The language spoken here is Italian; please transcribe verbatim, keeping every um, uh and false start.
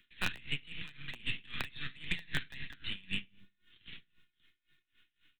Fare effettivo implicito risolvibile per tentativi.